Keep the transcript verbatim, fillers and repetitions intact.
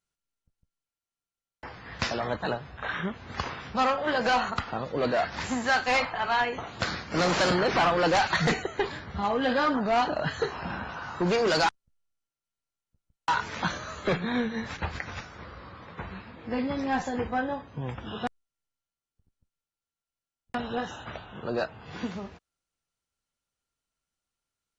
Talang na talang. Parang ulaga. Parang ulaga. Sakit, aray. Anong talang na? Parang ulaga. Ha, ulaga mo ga? Hindi ulaga. Ganyan nga sa lipa, no? Hmm. Ulaga.